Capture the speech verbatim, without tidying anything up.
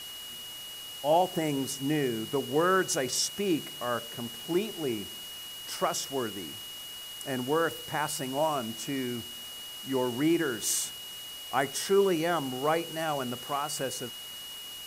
all things new. The words I speak are completely trustworthy and worth passing on to your readers. I truly am right now in the process of